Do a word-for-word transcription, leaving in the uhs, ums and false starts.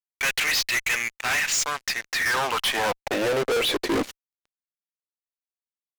Patristic and Biocentric Theology at the University of